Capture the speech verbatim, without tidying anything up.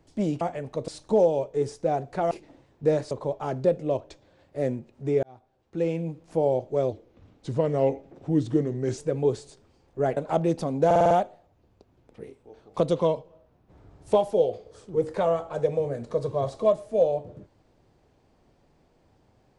speak, and the score is that currently the Soko are deadlocked and they are playing for, well, to find out who's going to miss the most. Right, an update on that. Kotoko four four with Kara at the moment. Kotoko have scored four.